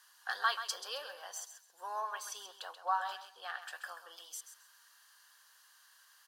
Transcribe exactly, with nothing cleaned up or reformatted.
Unlike Delirious, Raw received a wide theatrical release.